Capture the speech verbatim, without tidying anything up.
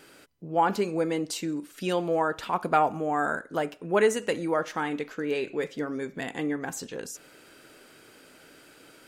wanting women to feel more, talk about more? Like, what is it that you are trying to create with your movement and your messages?